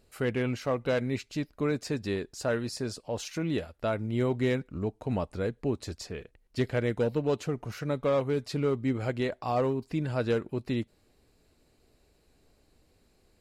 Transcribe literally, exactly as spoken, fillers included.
federal সরকার নিশ্চিত করেছে যে সার্ভিসেস অস্ট্রেলিয়া তার নিয়োগের লক্ষ্যমাত্রায় পৌঁছেছে, যেখানে গত বছর ঘোষণা করা হয়েছিল বিভাগে আরও তিন হাজার অতিরিক্ত